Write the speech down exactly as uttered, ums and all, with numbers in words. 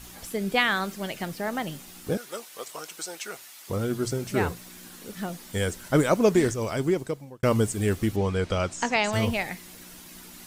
ups and downs when it comes to our money. Yeah, no, that's one hundred percent true. one hundred percent true. Yeah. Oh. Yes. I mean, I would love to hear. So I, we have a couple more comments in here, people and their thoughts. Okay, I so, want to hear.